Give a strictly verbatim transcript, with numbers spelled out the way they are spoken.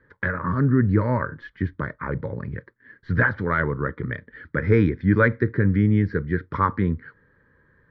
at one hundred yards just by eyeballing it. So that's what I would recommend. But hey, if you like the convenience of just popping